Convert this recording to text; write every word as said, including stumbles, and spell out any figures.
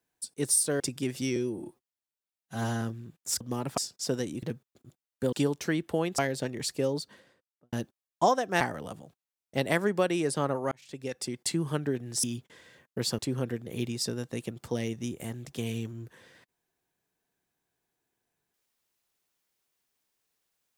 it's served to give you um, modifiers so that you can build skill tree points on your skills. But all that matters power level. And everybody is on a rush to get to two hundred C or some two hundred eighty so that they can play the end game.